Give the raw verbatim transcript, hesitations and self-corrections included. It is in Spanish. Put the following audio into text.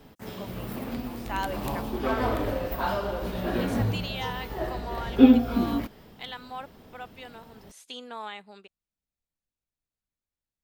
sabe que yo sentiría como algo tipo, el amor propio no es un destino, es un viaje.